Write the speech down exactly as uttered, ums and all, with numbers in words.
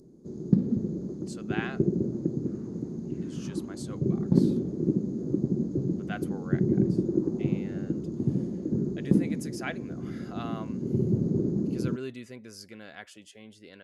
So that is just my soapbox. But that's where we're at, guys. And I do think it's exciting, though. Um, because I really do think this is going to actually change the N